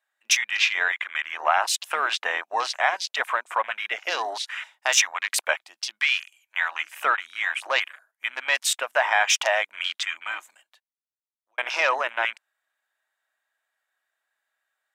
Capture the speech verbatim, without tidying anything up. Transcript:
Judiciary Committee last Thursday was as different from Anita Hill's as you would expect it to be, nearly thirty years later, in the midst of the hashtag Me Too movement. When Hill in nineteen